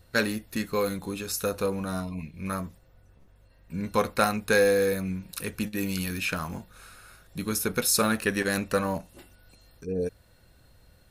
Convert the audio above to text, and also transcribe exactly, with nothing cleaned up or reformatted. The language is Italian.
apocalittico in cui c'è stata una, una importante mm, epidemia, diciamo, di queste persone che diventano, eh,